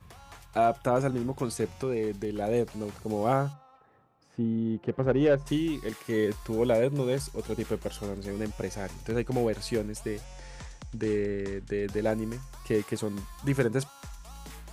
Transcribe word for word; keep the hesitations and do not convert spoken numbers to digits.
adaptadas al mismo concepto de, de la Death Note, como va, si, ¿qué pasaría si el que tuvo la Death Note es otro tipo de persona, no sé, un empresario? Entonces hay como versiones de, de, de, del anime que, que son diferentes